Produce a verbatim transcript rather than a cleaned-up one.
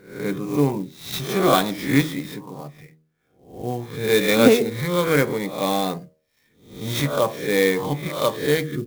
그래도 좀 스스로 많이 줄일 수 있을 것 같아. 어, 근데 내가 지금 생각을 해보니까 음식값에 커피값에